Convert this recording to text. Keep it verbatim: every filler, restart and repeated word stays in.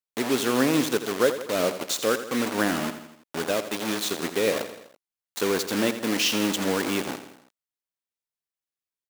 It was arranged that the red cloud would start from the ground without the use of the gad, so as to make the machines more even.